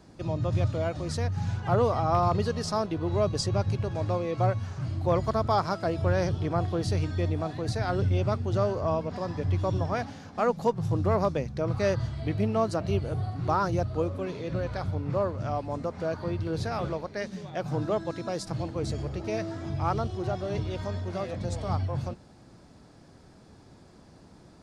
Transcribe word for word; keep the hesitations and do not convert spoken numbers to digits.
মণ্ডপ ইয়াত তৈয়াৰ কৰিছে আৰু আমি যদি চাওঁ ডিব্ৰুগড়ৰ বেছিভাগ কিন্তু মণ্ডপ এইবাৰ কলকাতাৰ পৰা অহা কাৰিকৰে নিৰ্মাণ কৰিছে, শিল্পীয়ে নিৰ্মাণ কৰিছে আৰু এইভাগ পূজাও বৰ্তমান ব্যতিক্ৰম নহয় আৰু খুব সুন্দৰভাৱে তেওঁলোকে বিভিন্ন জাতিৰ বাঁহ ইয়াত প্ৰয়োগ কৰি এইদৰে এটা সুন্দৰ মণ্ডপ তৈয়াৰ কৰি লৈছে আৰু লগতে এক সুন্দৰ প্ৰতিমা স্থাপন কৰিছে। গতিকে আন আন পূজাৰ দৰে এইখন পূজাও যথেষ্ট আকৰ্ষণ।